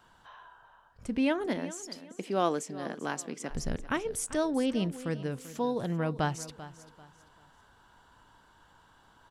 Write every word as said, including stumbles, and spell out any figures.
To be honest, if you all listened to last week's episode, I am still waiting for the full and robust